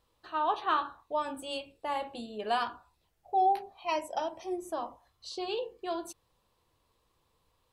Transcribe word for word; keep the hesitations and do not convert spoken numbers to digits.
考场忘记带笔了。Who has a pencil？ 谁有